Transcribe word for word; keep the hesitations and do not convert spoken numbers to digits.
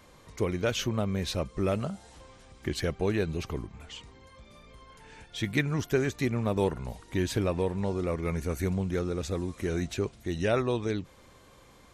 actualidad es una mesa plana que se apoya en dos columnas. Si quieren ustedes, tiene un adorno, que es el adorno de la Organización Mundial de la Salud, que ha dicho que ya lo del